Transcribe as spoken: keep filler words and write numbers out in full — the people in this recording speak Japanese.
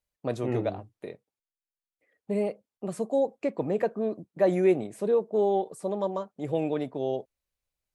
まあ、状況があって、うん、で、まあ、そこ結構明確がゆえにそれをこうそのまま日本語にこ